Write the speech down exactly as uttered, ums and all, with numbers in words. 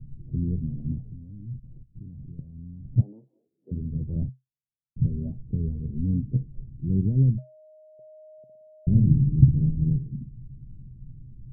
La igualdad